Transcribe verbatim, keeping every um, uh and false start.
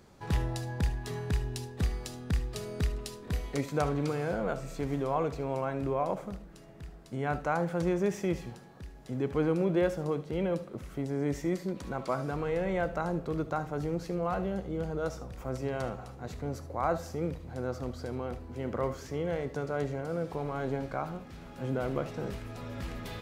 Eu estudava de manhã, assistia videoaula, eu tinha um online do Alfa, e à tarde fazia exercício. E depois eu mudei essa rotina, eu fiz exercício na parte da manhã e à tarde, toda tarde fazia um simulado e uma redação. Fazia acho que uns quatro, cinco redações por semana. Vinha para a oficina e tanto a Jana como a Giancarla ajudaram bastante.